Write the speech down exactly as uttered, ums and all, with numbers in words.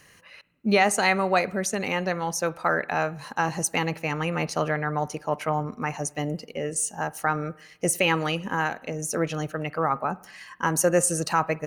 Yes, I am a white person and I'm also part of a Hispanic family. My children are multicultural. My husband is uh, from his family uh, is originally from Nicaragua. Um, so this is a topic